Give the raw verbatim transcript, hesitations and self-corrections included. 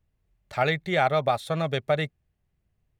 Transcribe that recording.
ଥାଳିଟି ଆର ବାସନ ବେପାରୀ